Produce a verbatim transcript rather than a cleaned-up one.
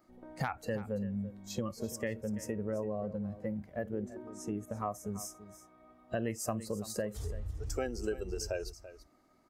captive and she wants to escape and see the real world, and I think Edward sees the house as at least some sort of safety. The twins live in this house